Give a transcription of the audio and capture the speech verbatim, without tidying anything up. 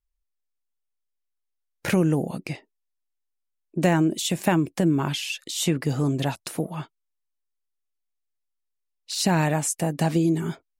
Prolog. Den tjugofemte mars tjugohundratvå. Käraste Davina,